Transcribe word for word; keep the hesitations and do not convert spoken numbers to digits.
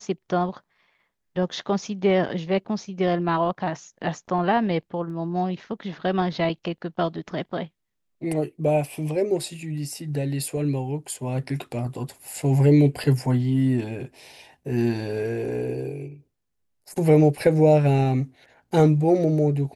septembre. Donc, je considère, je vais considérer le Maroc à, ce à ce temps-là, mais pour le moment, il faut que je- vraiment j'aille quelque part de très près. Oui, bah, faut vraiment, si tu décides d'aller soit au Maroc, soit quelque part d'autre, faut vraiment prévoyer, euh, euh, faut vraiment prévoir un, un bon moment de